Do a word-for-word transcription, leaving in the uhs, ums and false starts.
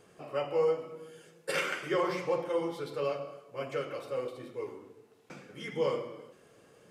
Napoleon jehož vodkou se stala manželka starosty sboru. Výbor